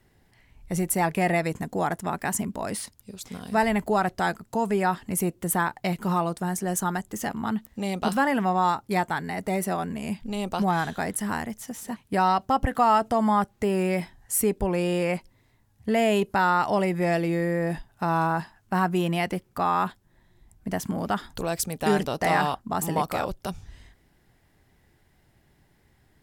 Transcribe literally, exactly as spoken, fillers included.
Ja sitten sen jälkeen revit ne kuoret vaan käsin pois. Just näin. Välillä ne kuoret on aika kovia, niin sitten sä ehkä haluat vähän silleen samettisemman. Niinpä. Mutta välillä mä vaan jätän ne, että ei se ole niin. Niinpä. Mua ei ainakaan itse häiritse se. Ja paprikaa, tomaattia, sipulia, leipää, oliiviöljyä, äh, vähän viinietikkaa. Mitäs muuta? Tuleeko mitään tota, makeutta?